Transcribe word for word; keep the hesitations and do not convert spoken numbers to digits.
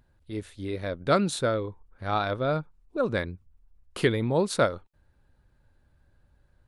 If ye have done so, however, well then, kill him also.